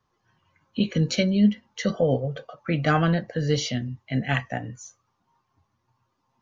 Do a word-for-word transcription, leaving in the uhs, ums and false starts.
He continued to hold a predominant position in Athens.